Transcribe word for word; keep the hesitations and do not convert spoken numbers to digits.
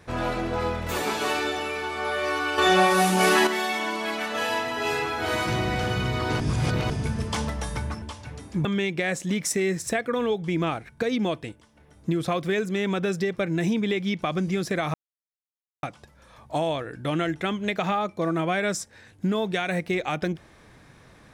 में gas leak से सैकड़ों लोग बीमार, कई मौतें। न्यू साउथ वेल्स में मदर्स डे पर नहीं मिलेगी पाबंदियों से राहत। और डोनाल्ड ट्रंप ने कहा कोरोना वायरस नौ ग्यारह के आतंक